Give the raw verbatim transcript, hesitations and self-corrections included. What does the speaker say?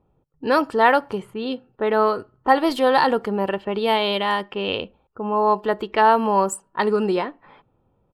No, claro que sí, pero tal vez yo a lo que me refería era que, como platicábamos algún día,